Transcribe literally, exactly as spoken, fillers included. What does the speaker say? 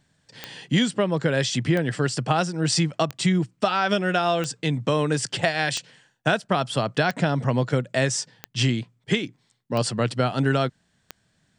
Use promo code S G P on your first deposit and receive up to five hundred dollars in bonus cash. That's prop swap dot com, promo code S G P. We're also brought to you by Underdog.